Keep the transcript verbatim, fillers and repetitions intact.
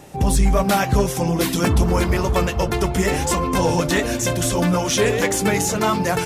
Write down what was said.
Pozývam mikrofonu, leto je to moje milované obdobie. Som v pohode, si tu so mnou, že tak smej sa na mňa.